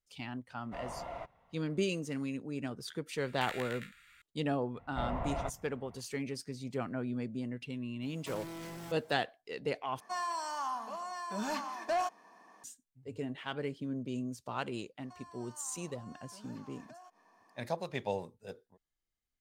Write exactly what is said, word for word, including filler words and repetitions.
can come as human beings. And we we know the scripture of that where, you know, um, be hospitable to strangers because you don't know you may be entertaining an angel, but that they often they can inhabit a human being's body and people would see them as human beings. And a couple of people that